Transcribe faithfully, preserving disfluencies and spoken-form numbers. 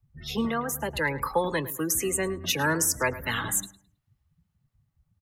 He knows that during cold and flu season, germs spread fast.